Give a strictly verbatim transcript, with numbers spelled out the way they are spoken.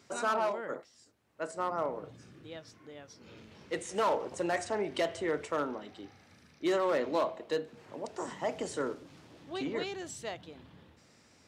That's not how it works. That's not how it works. Yes, yes. It's no. It's the next time you get to your turn, Mikey. Either way, look. It did. What the heck is her? Wait, gear? wait a second.